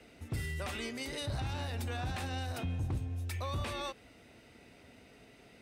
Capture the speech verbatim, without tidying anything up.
Don't leave me here high and dry. Oh.